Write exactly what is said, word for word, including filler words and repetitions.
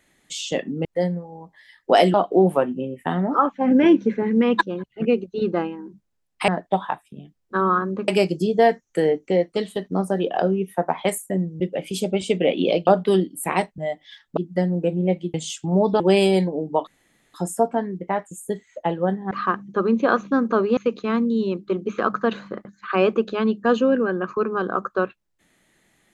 مش مدن و... وقال اوفر يعني فاهمه. اه فهماكي فهماكي يعني حاجة جديدة يعني. حاجه تحف يعني، اه عندك حاجه جديده ت- ت- تلفت نظري قوي. فبحس ان بيبقى في شباشب رقيقه برضه ساعات جدا وجميله جدا، مش موضه الوان وخاصه بتاعه الصيف الوانها. حق. طب انتي اصلا طبيعتك يعني بتلبسي اكتر في في حياتك يعني كاجوال ولا فورمال اكتر؟